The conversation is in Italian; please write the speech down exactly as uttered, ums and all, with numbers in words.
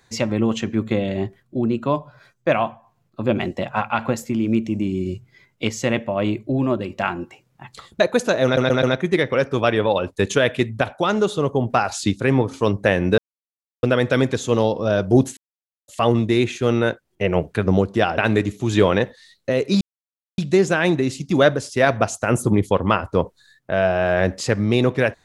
sia veloce più che unico, però ovviamente ha, ha questi limiti di essere poi uno dei tanti. Ecco. Beh, questa è una, una, una critica che ho letto varie volte, cioè che da quando sono comparsi i framework front-end, fondamentalmente sono uh, Bootstrap, Foundation e non credo molti altri, grande diffusione, eh, il, il design dei siti web si è abbastanza uniformato, eh, c'è meno creatività,